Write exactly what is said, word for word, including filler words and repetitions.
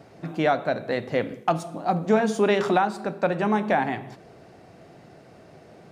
किया करते थे। अब अब जो है सूरह इखलास का तर्जमा क्या है?